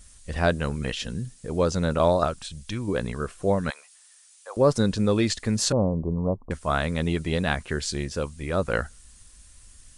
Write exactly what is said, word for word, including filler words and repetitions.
It had no mission. It wasn't at all out to do any reforming. It wasn't in the least concerned in rectifying any of the inaccuracies of the other.